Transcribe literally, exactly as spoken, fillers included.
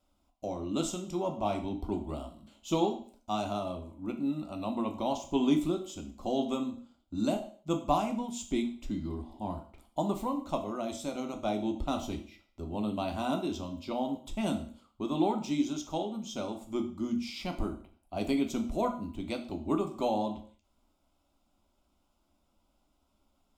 or listen to a Bible program. So I have written a number of gospel leaflets and called them Let the Bible Speak to Your Heart. On the front cover I set out a Bible passage. The one in my hand is on John ten, where the Lord Jesus called himself the Good Shepherd. I think it's important to get the Word of God